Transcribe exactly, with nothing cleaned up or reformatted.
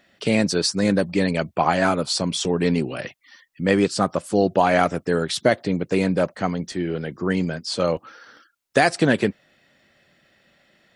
Kansas, and they end up getting a buyout of some sort anyway. And maybe it's not the full buyout that they're expecting, but they end up coming to an agreement. So that's going to continue.